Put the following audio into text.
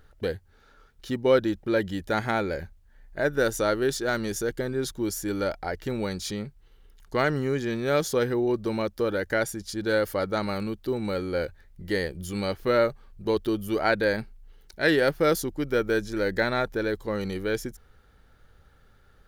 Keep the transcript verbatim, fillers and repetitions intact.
kpe. Keyboard kple guitar hã le. Ede Salvation Army Secondary School si le Akinwenchi. Kwame Eugene nye sɔhewo dometɔ ɖeka si tsi ɖe Fadama nuto me le Ge dume ƒe gbɔtodu aɖe. Eye eƒe sukudede dzi le Ghana Telecom University.